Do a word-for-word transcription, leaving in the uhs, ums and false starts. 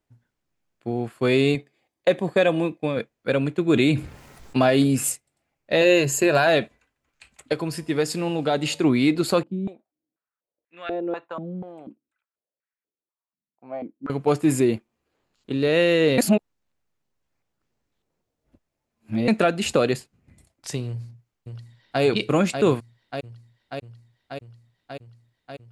Pô, foi. É porque era muito, era muito guri, mas é, sei lá, é, é como se estivesse num lugar destruído, só que não é, não é tão. Como é, como é que eu posso dizer? Ele é. É entrada de histórias. Sim. Aí, eu, E, pra onde tu? Aí, aí, aí, aí,